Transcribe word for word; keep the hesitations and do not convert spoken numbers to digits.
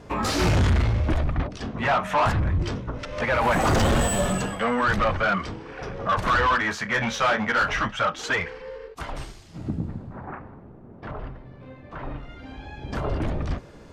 Yeah, I'm fine. They got away. Don't worry about them. Our priority is to get inside and get our troops out safe.